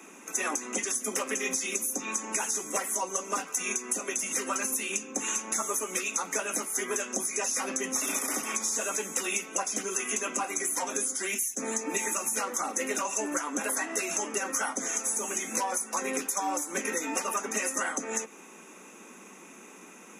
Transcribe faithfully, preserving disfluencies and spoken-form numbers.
Down, you just threw up in your jeans. Got your wife all on my D. Tell me, do you wanna see? Coming for me, I'm gunning for free with a Uzi. I shot up in G. Shut up and bleed. Watching you leaking the body is all over the streets. Niggas on SoundCloud, they get a whole round. Matter of fact, they whole damn crowd. So many bars on the guitars, making they motherfucking pants brown.